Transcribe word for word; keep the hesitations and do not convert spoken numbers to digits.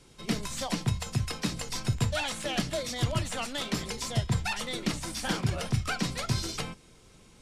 himself. Then I said, hey man, what is your name? And he said, my name is Sam.